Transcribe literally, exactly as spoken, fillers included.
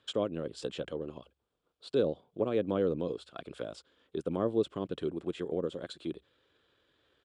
Extraordinary, said Chateau Renaud. Still, what I admire the most, I confess, is the marvelous promptitude with which your orders are executed.